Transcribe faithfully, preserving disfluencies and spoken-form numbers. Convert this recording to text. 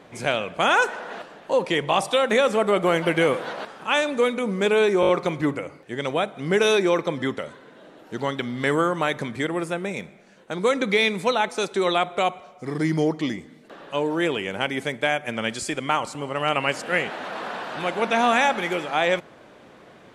help, huh? Okay, bastard, here's what we're going to do. I am going to mirror your computer. You're going to what? Mirror your computer. You're going to mirror my computer? What does that mean? I'm going to gain full access to your laptop remotely. Oh, really? And how do you think that? And then I just see the mouse moving around on my screen. I'm like, what the hell happened? He goes, I have